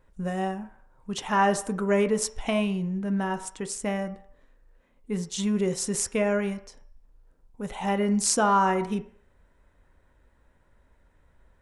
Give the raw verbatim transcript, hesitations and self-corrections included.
There, which has the greatest pain, the Master said, is Judas Iscariot. With head inside, he